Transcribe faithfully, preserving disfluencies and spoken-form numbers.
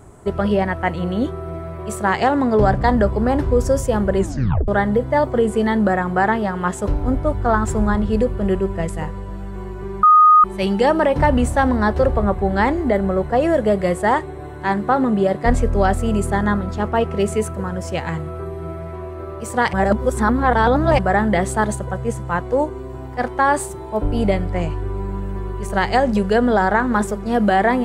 Di pengkhianatan ini, Israel mengeluarkan dokumen khusus yang berisi aturan detail perizinan barang-barang yang masuk untuk kelangsungan hidup penduduk Gaza. Sehingga mereka bisa mengatur pengepungan dan melukai warga Gaza tanpa membiarkan situasi di sana mencapai krisis kemanusiaan. Israel merebut haram barang dasar seperti sepatu, kertas, kopi, dan teh. Israel juga melarang masuknya barang